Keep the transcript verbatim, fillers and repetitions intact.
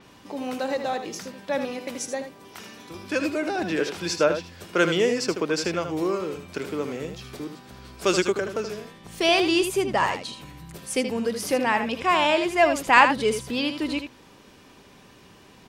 com o mundo ao redor. Isso, pra mim, é felicidade. Tô tendo verdade. Acho que felicidade, pra mim, é isso. Eu poder sair na rua tranquilamente, tudo. Fazer o que eu quero fazer. Felicidade. Segundo o dicionário Michaelis, é o estado de espírito de